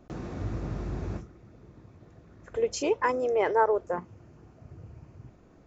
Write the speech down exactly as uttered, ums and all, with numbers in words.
включи аниме наруто